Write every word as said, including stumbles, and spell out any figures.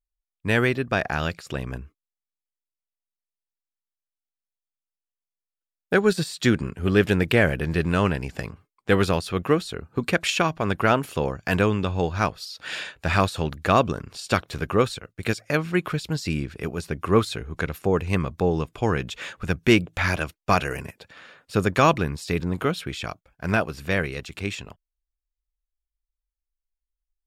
Narrated by Alex Lehman. There was a student who lived in the garret and didn't own anything. There was also a grocer who kept shop on the ground floor and owned the whole house. The household goblin stuck to the grocer because every Christmas Eve it was the grocer who could afford him a bowl of porridge with a big pat of butter in it. So the goblin stayed in the grocery shop, and that was very educational.